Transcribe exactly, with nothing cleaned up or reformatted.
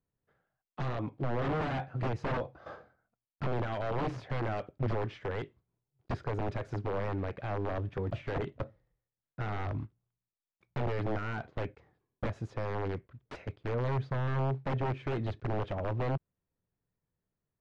Um, well, when we're at, okay, so, I mean, I'll always turn up George Strait, just because I'm a Texas boy, and, like, I love George Strait. Um, and there's not, like, necessarily a particular song by George Strait, just pretty much all of them.